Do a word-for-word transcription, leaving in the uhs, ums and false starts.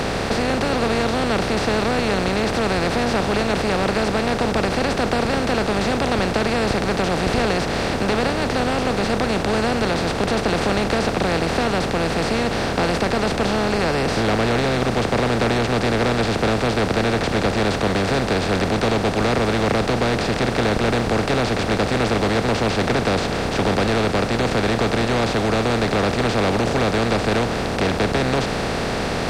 presidente del Gobierno, Narcís Serra, y el ministro de Defensa, Julián García Vargas, van a comparecer esta tarde ante la Comisión Parlamentaria de Secretos Oficiales. Deberán aclarar lo que sepan y puedan de las escuchas telefónicas realizadas por el CSIC a destacadas personalidades. La mayoría de grupos parlamentarios no tiene grandes esperanzas de obtener explicaciones convincentes. El diputado popular Rodrigo Rato va a exigir que le aclaren por qué las explicaciones del Gobierno son secretas. Su compañero de partido, Federico Trillo, ha asegurado en declaraciones a la Brújula de Onda Cero que el P P no